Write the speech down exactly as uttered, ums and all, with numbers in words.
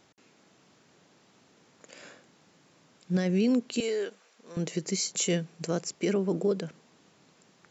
новинки две тысячи двадцать первого года